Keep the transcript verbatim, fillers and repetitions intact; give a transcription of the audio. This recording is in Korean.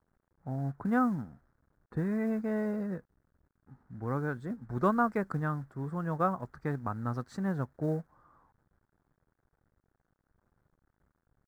어 그냥 되게 뭐라 그래야 되지? 무던하게 그냥 두 소녀가 어떻게 만나서 친해졌고